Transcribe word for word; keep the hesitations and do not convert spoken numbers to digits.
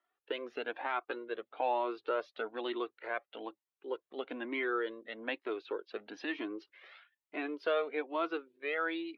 things that have happened that have caused us to really look, have to look, look, look in the mirror and, and make those sorts of decisions. And so it was a very